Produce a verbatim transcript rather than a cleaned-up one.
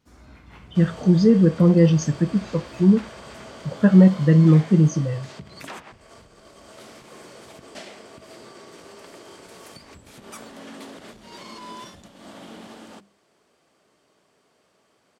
Pierre Crouzet doit engager sa petite fortune pour permettre d'alimenter les élèves.